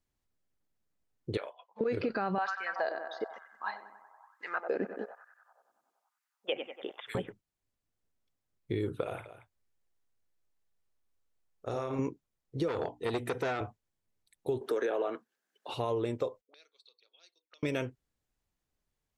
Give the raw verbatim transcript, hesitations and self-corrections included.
Joo. Huikkikaa vaan sieltä sitten vain. Niin mä pyritän. Yes, kiitos. Hyvä. Um, joo, eli tämä kulttuurialan hallinto, verkostot ja vaikuttaminen.